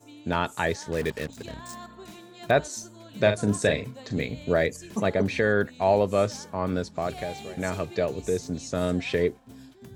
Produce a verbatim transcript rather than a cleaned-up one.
not isolated incidents. That's that's insane to me, right? Like, I'm sure all of us on this podcast right now have dealt with this in some shape,